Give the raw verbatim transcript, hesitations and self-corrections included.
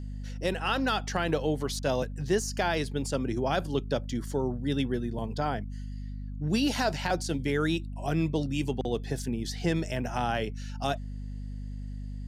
And I'm not trying to oversell it. This guy has been somebody who I've looked up to for a really, really long time. We have had some very unbelievable epiphanies, him and I. Uh,